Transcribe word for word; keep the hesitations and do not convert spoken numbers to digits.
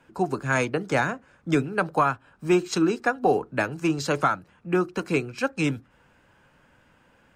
Khu vực hai đánh giá, những năm qua, việc xử lý cán bộ, đảng viên sai phạm được thực hiện rất nghiêm.